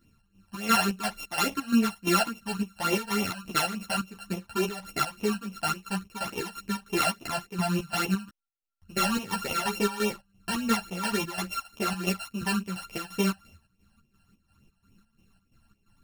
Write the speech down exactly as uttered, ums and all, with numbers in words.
Feuer und das zweite Ministerium für die Feuerwehr am dreiundzwanzigsten Oktober zweitausendfünfundzwanzig zur ersten Klasse aufgenommen worden. Wärme auf Erde an der Feuerwehr der letzten Bundesklasse